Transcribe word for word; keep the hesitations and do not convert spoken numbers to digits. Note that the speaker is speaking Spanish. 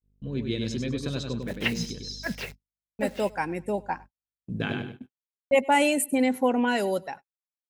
Muy bien, así me gustan las competencias. Me toca, me toca. Dale. ¿Qué país tiene forma de bota?